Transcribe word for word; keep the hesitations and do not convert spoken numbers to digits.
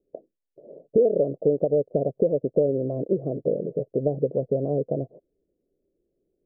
Kerron, kuinka voit saada kehosi toimimaan ihanteellisesti vaihdevuosien aikana